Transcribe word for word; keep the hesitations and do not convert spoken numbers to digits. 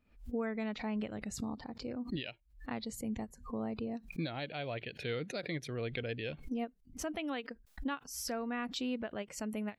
we're going to try and get like a small tattoo. Yeah. I just think that's a cool idea. No, I, I like it too. It's, I think it's a really good idea. Yep. Something like not so matchy, but like something that